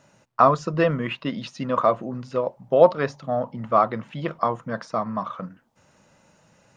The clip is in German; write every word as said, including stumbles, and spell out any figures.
Außerdem möchte ich Sie noch auf unser Bordrestaurant in Wagen vier aufmerksam machen.